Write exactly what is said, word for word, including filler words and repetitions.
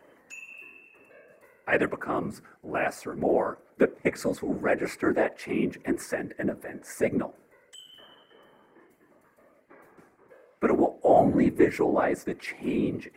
either becomes less or more, the pixels will register that change and send an event signal. But it will only visualize the change